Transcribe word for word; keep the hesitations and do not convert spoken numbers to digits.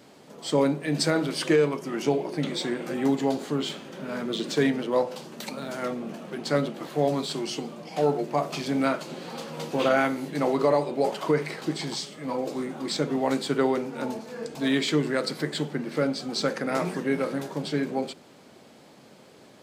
So in, in terms of scale of the result, I think it's a, a huge one for us um, as a team as well. Um, in terms of performance, there was some horrible patches in there, but um, you know, we got out the blocks quick, which is, you know, what we, we said we wanted to do, and, and the issues we had to fix up in defence in the second half we did. I think we conceded once.